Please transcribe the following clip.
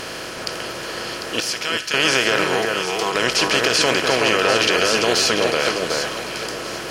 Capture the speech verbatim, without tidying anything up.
Il se caractérise également dans la multiplication des cambriolages des résidences secondaires.